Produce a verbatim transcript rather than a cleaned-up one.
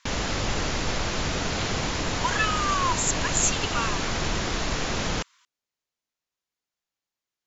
Ура! Спасибо!